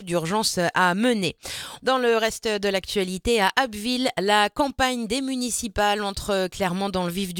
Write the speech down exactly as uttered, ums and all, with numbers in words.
d'urgence à mener. Dans le reste de l'actualité, à Abbeville, la campagne des municipales entre clairement dans le vif du